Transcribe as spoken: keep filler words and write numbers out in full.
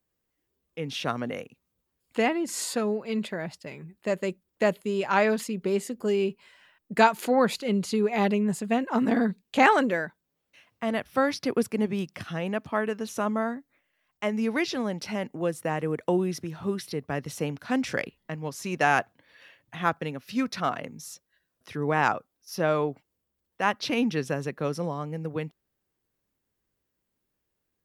in Chamonix. That is so interesting that they that the I O C basically got forced into adding this event on their calendar. And at first it was going to be kind of part of the summer. And the original intent was that it would always be hosted by the same country. And we'll see that happening a few times throughout. So that changes as it goes along in the winter.